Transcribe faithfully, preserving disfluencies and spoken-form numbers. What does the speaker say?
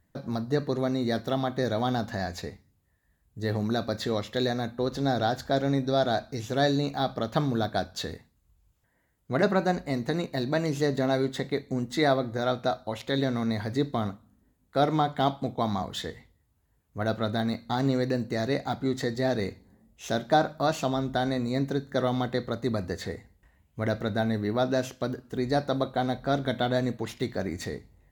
મધ્ય પૂર્વની યાત્રા માટે રવાના થયા છે, જે હુમલા પછી ઓસ્ટ્રેલિયાના ટોચના રાજકારણી દ્વારા ઇઝરાયેલની આ પ્રથમ મુલાકાત છે. વડાપ્રધાન એન્થની એલ્બાનીઝીએ જણાવ્યું છે કે ઊંચી આવક ધરાવતા ઓસ્ટ્રેલિયનોને હજી પણ કરમાં કાપ મૂકવામાં આવશે. વડાપ્રધાને આ નિવેદન ત્યારે આપ્યું છે જ્યારે સરકાર અસમાનતાને નિયંત્રિત કરવા માટે પ્રતિબદ્ધ છે. વડાપ્રધાને વિવાદાસ્પદ ત્રીજા તબક્કાના કર ઘટાડાની પુષ્ટિ કરી છે,